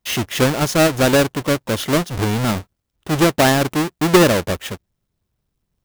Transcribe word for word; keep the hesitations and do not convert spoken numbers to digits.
शिक्षण आसा जाल्यार तुका कसलोच भंय ना. तुज्या पांयार तूं उबें रावपाक शकता.